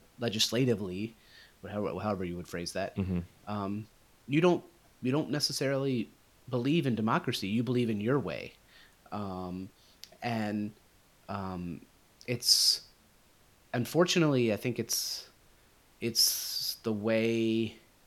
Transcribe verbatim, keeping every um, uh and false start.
legislatively, however, however you would phrase that, mm-hmm. um, you don't you don't necessarily believe in democracy. You believe in your way, um, and um, it's unfortunately, I think it's it's the way